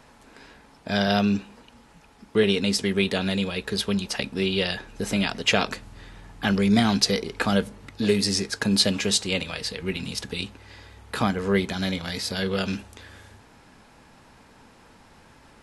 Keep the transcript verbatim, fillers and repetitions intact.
Um, really, it needs to be redone anyway, because when you take the uh, the thing out of the chuck and remount it, it kind of loses its concentricity anyway, so it really needs to be kind of redone anyway. So um,